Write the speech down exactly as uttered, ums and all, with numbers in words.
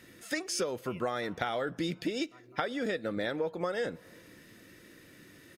Think so for Brian Power. B P, how you hitting him, man? Welcome on in.